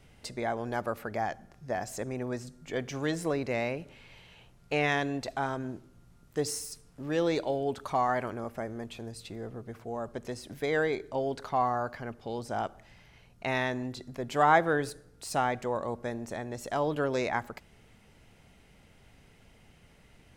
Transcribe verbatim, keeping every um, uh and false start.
to be, I will never forget this. I mean, it was a drizzly day, and um, this really old car, I don't know if I mentioned this to you ever before, but this very old car kind of pulls up, and the driver's side door opens, and this elderly African